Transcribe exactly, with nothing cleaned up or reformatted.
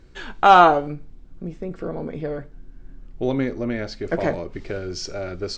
Um, let me think for a moment here. Well, let me let me ask you a follow-up, okay. because uh, this